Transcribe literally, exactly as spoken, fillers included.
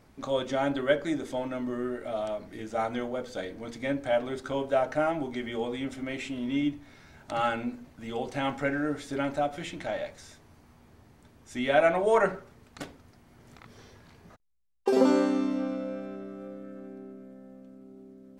You can call John directly. The phone number uh, is on their website. Once again, paddlers cove dot com will give you all the information you need on the Old Town Predator sit-on-top fishing kayaks. See you out on the water.